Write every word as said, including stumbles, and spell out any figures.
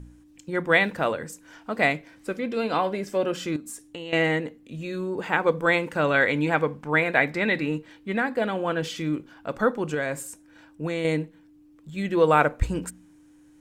Your brand colors. Okay, so if you're doing all these photo shoots and you have a brand color and you have a brand identity, you're not going to want to shoot a purple dress when you do a lot of pinks.